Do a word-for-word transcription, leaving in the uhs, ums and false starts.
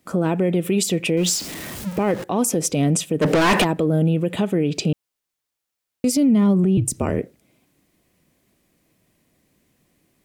collaborative researchers. BART also stands for the Black Abalone Recovery Team. Susan now leads BART.